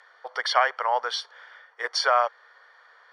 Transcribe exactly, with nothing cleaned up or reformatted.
Celtics hype and all this. It's, uh,